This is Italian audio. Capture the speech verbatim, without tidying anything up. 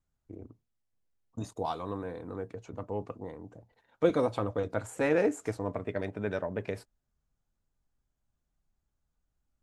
di squalo, non mi non mi è piaciuta proprio per niente. Poi cosa c'hanno quelle Perseves, che sono praticamente delle robe che